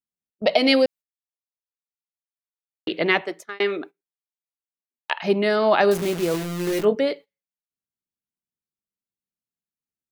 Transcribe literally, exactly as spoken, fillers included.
and it was, and at the time, I know I was maybe a little bit